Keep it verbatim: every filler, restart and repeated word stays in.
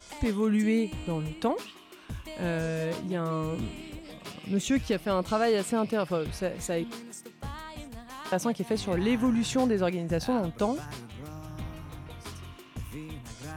évolué dans le temps. Il euh, y a un, un monsieur qui a fait un travail assez intéressant, enfin, ça, ça a, qui est fait sur l'évolution des organisations dans le temps.